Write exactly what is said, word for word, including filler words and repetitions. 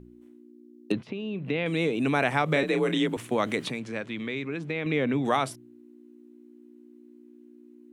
the team damn near, no matter how bad they were the year before, I get changes have to be made, but it's damn near a new roster.